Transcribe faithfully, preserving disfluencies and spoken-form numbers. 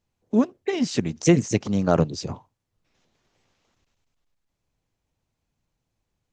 運転手に全責任があるんですよ。